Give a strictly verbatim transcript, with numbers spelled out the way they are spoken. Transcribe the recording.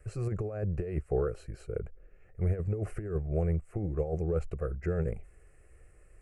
"This is a glad day for us," he said, "and we have no fear of wanting food all the rest of our journey."